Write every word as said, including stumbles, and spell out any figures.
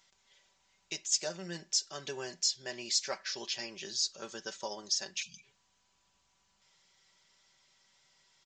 Its government underwent many structural changes over the following century.